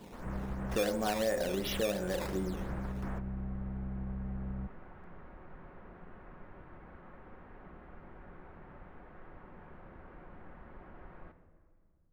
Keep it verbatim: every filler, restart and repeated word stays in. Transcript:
Jeremiah, Alicia, and Leslie.